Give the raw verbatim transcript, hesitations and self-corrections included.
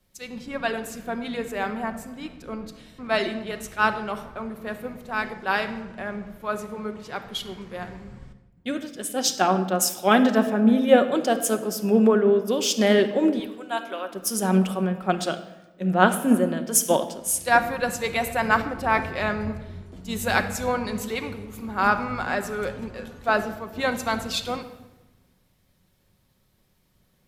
Deswegen hier, weil uns die Familie sehr am Herzen liegt und weil ihnen jetzt gerade noch ungefähr fünf Tage bleiben, ähm, bevor sie womöglich abgeschoben werden. Judith ist erstaunt, dass Freunde der Familie und der Zirkus Momolo so schnell um die hundert Leute zusammentrommeln konnte, im wahrsten Sinne des Wortes. Dafür, dass wir gestern Nachmittag ähm, diese Aktion ins Leben gerufen haben, also quasi vor vierundzwanzig Stunden,